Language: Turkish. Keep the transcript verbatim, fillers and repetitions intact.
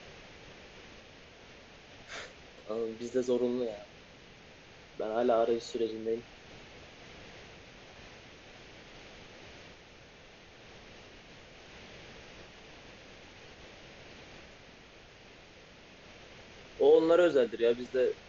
Bizde zorunlu ya. Ben hala arayış sürecindeyim. O onlara özeldir ya, bizde